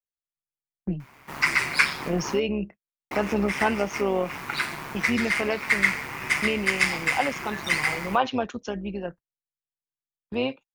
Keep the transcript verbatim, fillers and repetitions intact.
Hm. Deswegen ganz interessant, was so verschiedene Verletzungen ne, ne, ne, ne, alles ganz normal. Nur manchmal tut's halt, wie gesagt weh.